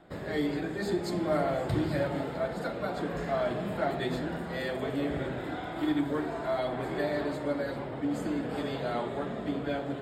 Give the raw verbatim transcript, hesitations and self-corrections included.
Hey, in addition to uh, rehabbing, uh, just talk about your uh, youth foundation and whether you're able to get any work uh, with that, as well as be seeing any uh, work being done with